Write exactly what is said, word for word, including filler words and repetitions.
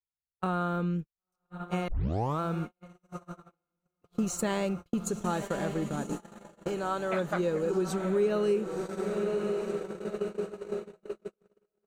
Um, and um, he sang Pizza Pie for everybody in honor of you. It was really...